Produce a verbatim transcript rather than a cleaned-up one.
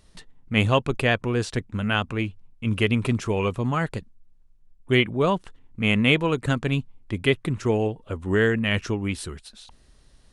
may help a capitalistic monopoly in getting control of a market. Great wealth may enable a company to get control of rare natural resources.